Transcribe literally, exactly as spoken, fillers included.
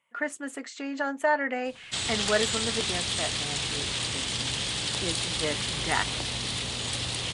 Christmas exchange on Saturday. And what is one of the gifts that Nancy is this deck?